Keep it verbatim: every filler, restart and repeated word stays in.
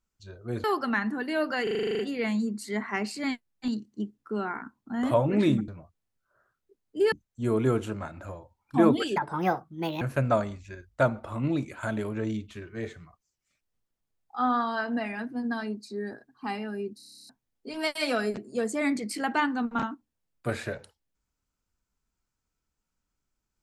为六个馒头，六个一人一只，还剩一个啊？棚里的吗？六有六只馒头，六个小朋友每人分到一只，但棚里还留着一只，为什么？呃，每人分到一只，还有一只，因为有有些人只吃了半个吗？不是。